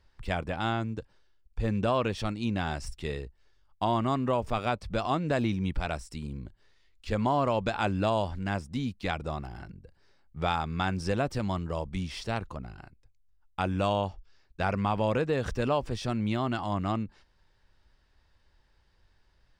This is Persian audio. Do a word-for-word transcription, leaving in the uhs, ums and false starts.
کرده اند پندارشان این است که آنان را فقط به آن دلیل می پرستیم که ما را به الله نزدیک گردانند و منزلتمان را بیشتر کنند. الله در موارد اختلافشان میان آنان